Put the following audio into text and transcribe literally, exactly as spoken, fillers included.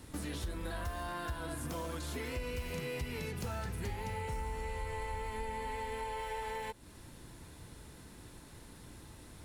Тишина звучит в ответ.